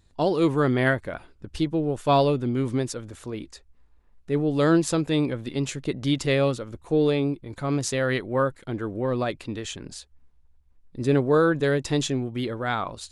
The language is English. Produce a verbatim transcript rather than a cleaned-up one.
All over America, the people will follow the movements of the fleet. They will learn something of the intricate details of the coaling and commissariat work under warlike conditions. And in a word, their attention will be aroused.